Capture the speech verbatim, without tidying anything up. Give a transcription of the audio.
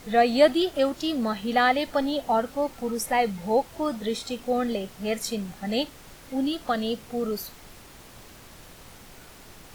र यदि एउटी महिलाले पनि अर्को पुरुषलाई भोगको दृष्टिकोणले हेर्छिन् भने उनी पनि पुरुष